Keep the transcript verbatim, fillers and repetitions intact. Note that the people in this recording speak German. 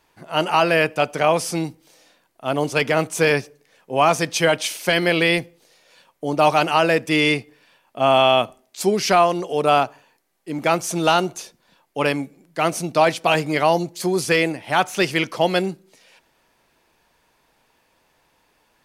an alle da draußen, an unsere ganze Oase Church Family und auch an alle, die äh, zuschauen oder im ganzen Land oder im ganzen deutschsprachigen Raum zusehen. Herzlich willkommen.